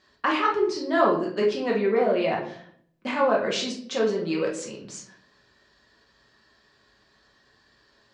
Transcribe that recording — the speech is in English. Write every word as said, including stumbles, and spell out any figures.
I happen to know that the king of Euralia. However, she's chosen you, it seems.